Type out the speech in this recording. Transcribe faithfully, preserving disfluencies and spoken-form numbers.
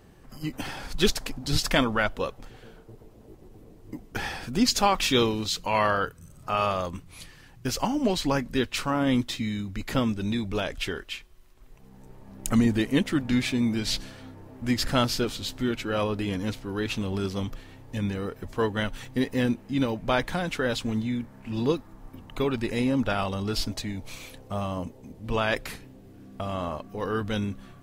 you, just just to kind of wrap up, these talk shows are um, it's almost like they're trying to become the new black church. I mean, they're introducing this these concepts of spirituality and inspirationalism in their program, and, and you know, by contrast, when you look go to the A M dial and listen to um, black uh, or urban